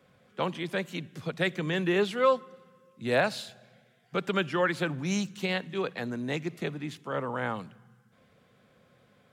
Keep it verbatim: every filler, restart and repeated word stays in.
Don't you think he'd put, take them into Israel? Yes. But the majority said, we can't do it. And the negativity spread around.